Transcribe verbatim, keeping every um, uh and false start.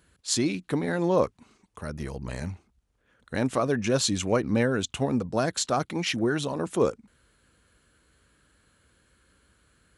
"See, come here and look," cried the old man. "Grandfather Jesse's white mare has torn the black stocking she wears on her foot."